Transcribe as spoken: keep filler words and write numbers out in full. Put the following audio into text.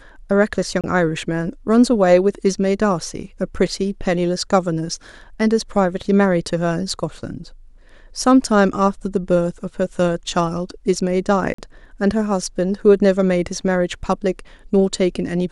a reckless young Irishman, runs away with Ismay Darcy, a pretty, penniless governess, and is privately married to her in Scotland. Some time after the birth of her third child, Ismay died, and her husband, who had never made his marriage public nor taken any